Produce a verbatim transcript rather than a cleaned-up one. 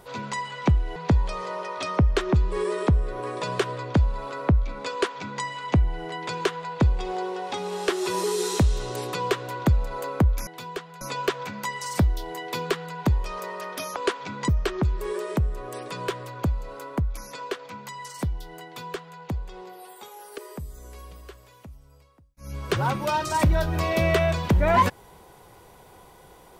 Labuan lanjut nih, guys.